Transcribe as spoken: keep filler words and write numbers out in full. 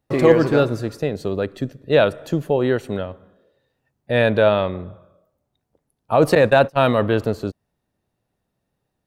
October twenty sixteen, so like two, yeah, it was two full years from now. And um, I would say at that time our business was